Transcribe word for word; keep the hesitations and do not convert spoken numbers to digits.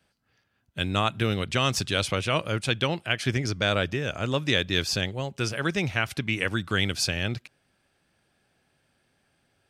and not doing what John suggests, which I don't actually think is a bad idea. I love the idea of saying, well, does everything have to be every grain of sand?